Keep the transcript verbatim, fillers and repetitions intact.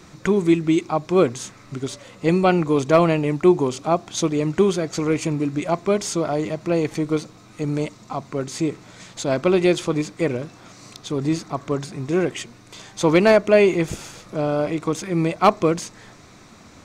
two will be upwards, because m one goes down and m two goes up, so the m two's acceleration will be upwards. So I apply F equals ma upwards here. So I apologize for this error. So this upwards in direction. So when I apply F uh, equals ma upwards,